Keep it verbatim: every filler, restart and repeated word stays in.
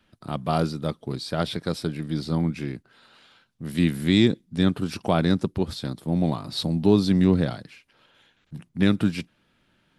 a base da coisa. Você acha que essa divisão de viver dentro de quarenta por cento, vamos lá, são doze mil reais. Dentro de